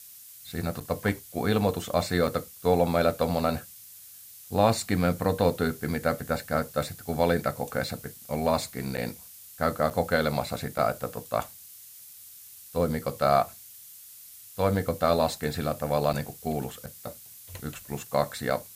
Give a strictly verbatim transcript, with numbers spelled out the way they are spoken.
siinä tota pikku ilmoitusasioita. Tuolla on meillä tommonen laskimen prototyyppi, mitä pitäisi käyttää sitten, kun valintakokeessa on laskin, niin käykää kokeilemassa sitä, että tota, toimiko tämä toimiko tää laskin sillä tavalla niin kuin kuuluisi, että yksi plus kaksi ja